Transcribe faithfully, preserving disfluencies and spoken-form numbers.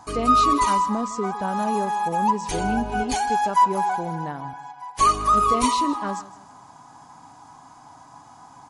Attention Asma Sultana, your phone is ringing. Please pick up your phone now. Attention Asma.